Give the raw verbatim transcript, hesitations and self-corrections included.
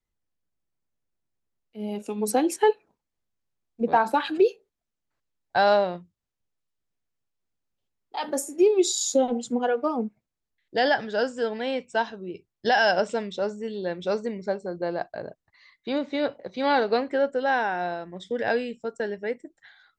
آه، في مسلسل بتاع مم. صاحبي. اه. لا بس دي مش مش مهرجان. لا لا، مش قصدي اغنية صاحبي، لا اصلا مش قصدي ال- مش قصدي المسلسل ده، لا لا. في في في مهرجان كده طلع مشهور قوي الفترة اللي فاتت،